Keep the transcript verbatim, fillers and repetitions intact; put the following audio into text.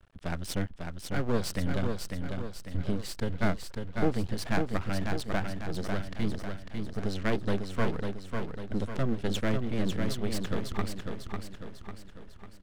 Vavasor, Vavasor, I will stand up, stand up, stand up. And he stood up, stood up, holding his hat behind his back with his left hand, with his right leg forward, and the thumb of his right hand in his waistcoat, waistcoat, waistcoat, waistcoat.